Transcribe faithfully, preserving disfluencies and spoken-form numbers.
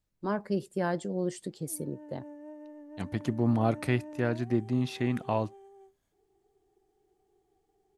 Marka ihtiyacı oluştu kesinlikle. Ya peki bu marka ihtiyacı dediğin şeyin alt